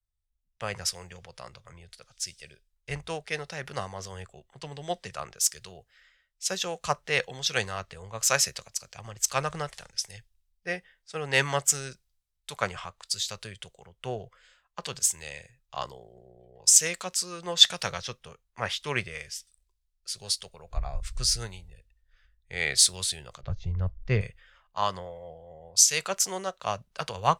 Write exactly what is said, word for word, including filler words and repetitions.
マイナス音量ボタンとかミュートとかついてる円筒形のタイプの Amazon Echo もともと持ってたんですけど、最初買って面白いなって音楽再生とか使ってあまり使わなくなってたんですね。で、それを年末とかに発掘したというところと、あとですね、あのー、生活の仕方がちょっと、まあ一人で過ごすところから複数人で、えー、過ごすような形になって、あのー、生活の中、あとはワー